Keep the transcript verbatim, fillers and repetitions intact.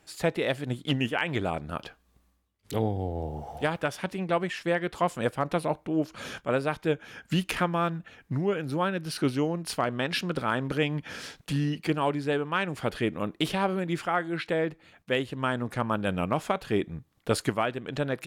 das Z D F nicht, ihn nicht eingeladen hat. Oh. Ja, das hat ihn, glaube ich, schwer getroffen. Er fand das auch doof, weil er sagte, wie kann man nur in so eine Diskussion zwei Menschen mit reinbringen, die genau dieselbe Meinung vertreten. Und ich habe mir die Frage gestellt, welche Meinung kann man denn da noch vertreten? Dass Gewalt im Internet